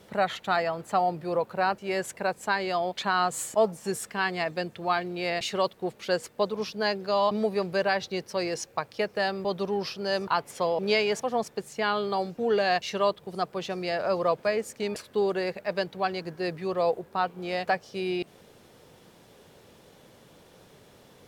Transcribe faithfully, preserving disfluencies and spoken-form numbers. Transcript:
upraszczają całą biurokratię, skracają czas odzyskania ewentualnie środków przez podróżnego, mówią wyraźnie, co jest pakietem podróżnym, a co nie jest. Tworzą specjalną pulę środków na poziomie europejskim, z których ewentualnie, gdy biuro upadnie, taki